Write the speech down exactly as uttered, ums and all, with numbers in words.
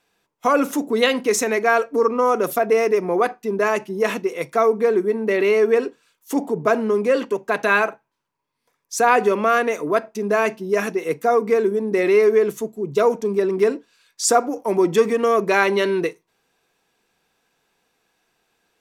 hol fukuyanke Sénégal ɓurnoɗo fadede mo wattindaki yahde e kawgel winde rewel fuku bannogel to Qatar. Sadio Mane wattindaki yahde e kawgel winde rewel fuku jawtungel ngel sabu omo jogino gañande.